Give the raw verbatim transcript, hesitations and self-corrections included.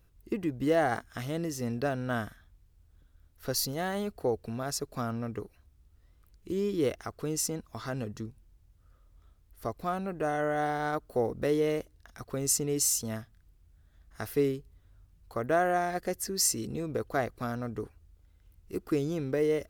Edu bea a ahɛn dzen dan no a fa suae kɔ Kumasi kwan no do. Iyi yɛ akwansin ɔha na du. Fa kwan no do ara kɔ bɛyɛ akwansin esia. Afei, kɔ do ara kɛtsew si New Bekwai kwan no do. Ekɔ enyim bɛyɛ